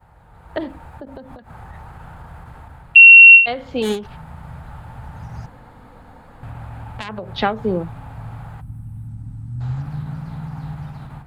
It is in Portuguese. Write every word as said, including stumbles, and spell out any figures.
É sim. Tá bom, tchauzinho.